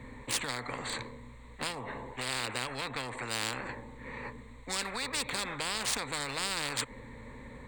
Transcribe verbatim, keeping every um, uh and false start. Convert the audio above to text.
struggles. Oh, yeah, that we'll go for that. When we become boss of our lives,